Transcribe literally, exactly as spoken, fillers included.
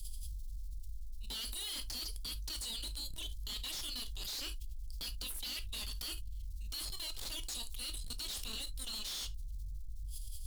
বাগুইআটির একটি জনবহুল আবাসনের পাশে একটা ফ্ল্যাট বাড়িতে দেহ ব্যবসার চক্রের হদিশ পেল পুলিশ।